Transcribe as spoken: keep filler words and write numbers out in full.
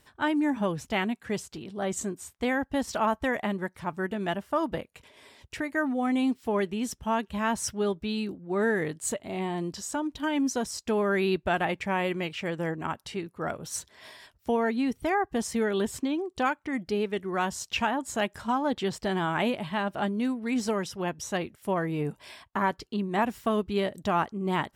I'm your host, Anna Christie, licensed therapist, author, and recovered emetophobic. Trigger warning for these podcasts will be words and sometimes a story, but I try to make sure they're not too gross. For you therapists who are listening, Doctor David Russ, child psychologist, and I have a new resource website for you at emetophobia dot net.